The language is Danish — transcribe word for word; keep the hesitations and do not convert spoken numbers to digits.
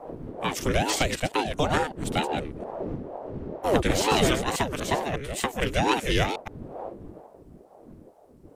Han skulle lige se sig bag under standen. Og det siger sig for, så vil det være her.